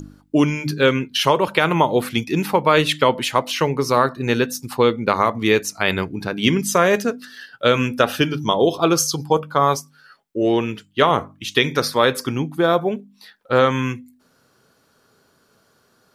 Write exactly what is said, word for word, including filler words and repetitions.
Und ähm, schau doch gerne mal auf LinkedIn vorbei. Ich glaube, ich habe es schon gesagt in den letzten Folgen, da haben wir jetzt eine Unternehmensseite. Ähm, da findet man auch alles zum Podcast. Und ja, ich denke, das war jetzt genug Werbung. Ähm,